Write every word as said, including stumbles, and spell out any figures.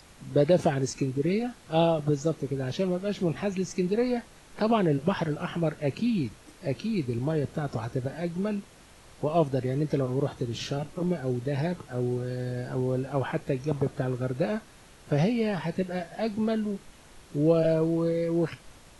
بدافع عن اسكندريه. اه بالظبط كده، عشان ما بقاش منحاز لاسكندريه. طبعا البحر الاحمر اكيد اكيد الميه بتاعته هتبقى اجمل وافضل. يعني انت لو رحت للشرم او دهب او او او حتى الجنب بتاع الغردقه، فهي هتبقى اجمل و, و...